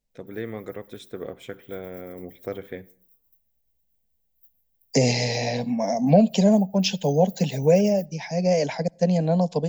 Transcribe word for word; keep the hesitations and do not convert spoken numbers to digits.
طب ليه ما جربتش تبقى بشكل محترف يعني؟ آه، م- ممكن انا ما اكونش طورت الهوايه دي حاجه. الحاجه التانيه ان انا طبيعتي